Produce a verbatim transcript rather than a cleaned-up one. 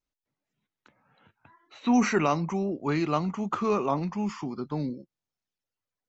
苏氏狼蛛为狼蛛科狼蛛属的动物。